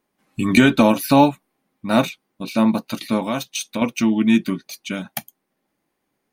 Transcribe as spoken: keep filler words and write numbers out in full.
Ингээд Орлов нар Улаанбаатар руу гарч Дорж өвгөнийг үлджээ.